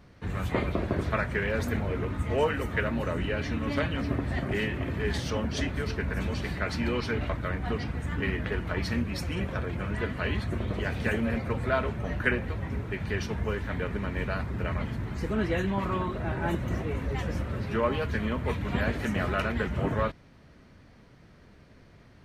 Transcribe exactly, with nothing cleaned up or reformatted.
Para que vea este modelo. Hoy lo que era Moravia hace unos años eh, eh, son sitios que tenemos en casi doce departamentos eh, del país, en distintas regiones del país, y aquí hay un ejemplo claro, concreto, de que eso puede cambiar de manera dramática. ¿Se conocía el morro antes de esta situación? Yo había tenido oportunidad de que me hablaran del morro